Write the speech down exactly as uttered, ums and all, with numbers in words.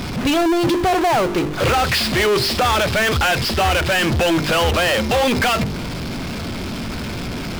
Pilnīgi par velti. Raksti uz starfm at starfm punkt l v un kad